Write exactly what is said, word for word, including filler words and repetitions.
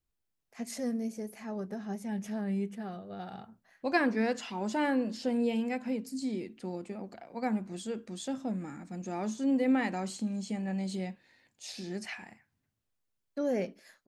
他吃的那些菜我都好想尝一尝啊。我感觉潮汕生腌应该可以自己做，就我感我感觉不是不是很麻烦，主要是你得买到新鲜的那些食材。对，